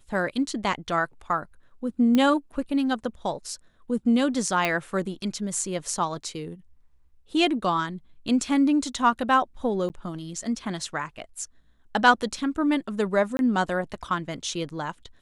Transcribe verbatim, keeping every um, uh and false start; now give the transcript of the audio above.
her into that dark park with no quickening of the pulse, with no desire for the intimacy of solitude. He had gone, intending to talk about polo ponies and tennis rackets, about the temperament of the Reverend Mother at the convent she had left,